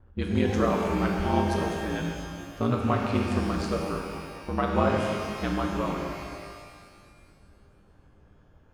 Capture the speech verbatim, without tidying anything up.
Give me a drop from my palms, O Finn, son of my king, for my supper, for my life and my dwelling.